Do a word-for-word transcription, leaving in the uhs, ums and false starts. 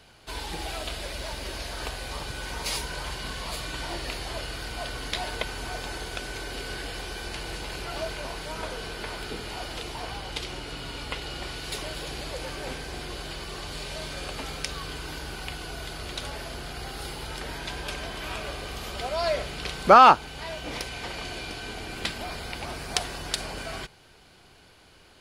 Ba.